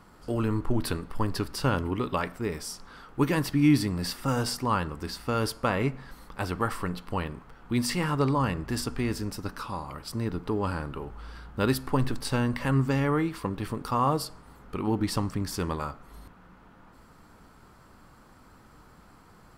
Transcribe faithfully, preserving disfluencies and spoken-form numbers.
all-important point of turn will look like this. We're going to be using this first line of this first bay as a reference point. We can see how the line disappears into the car. It's near the door handle. Now this point of turn can vary from different cars, but it will be something similar.